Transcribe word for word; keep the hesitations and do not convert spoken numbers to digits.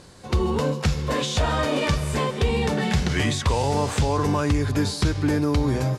Пишається вільним. Військова форма їх дисциплінує.